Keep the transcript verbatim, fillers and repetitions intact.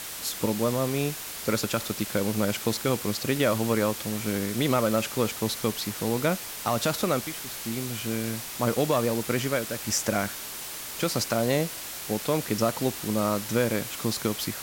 s problémami, ktoré sa často týkajú možno aj školského prostredia a hovoria o tom, že my máme na škole školského psychologa, ale často nám píšu s tým, že majú obavy alebo prežívajú taký strach. Čo sa stane potom, keď zaklopú na dvere školského psychologa?